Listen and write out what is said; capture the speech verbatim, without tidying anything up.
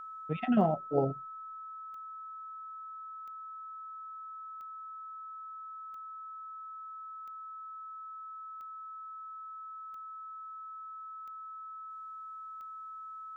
¿Bien o, o-